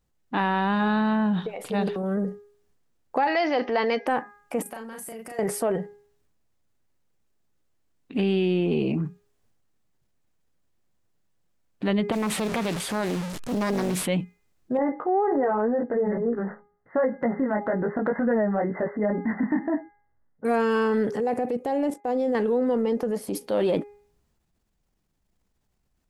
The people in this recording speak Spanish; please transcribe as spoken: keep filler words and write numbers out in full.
Ah, Estoy claro. haciendo un... ¿Cuál es el planeta que está más cerca del Sol? Y planeta más cerca del Sol. No, no me sé. Mercurio, es el primer. Soy pésima cuando son cosas de memorización. Am, la capital de España en algún momento de su historia.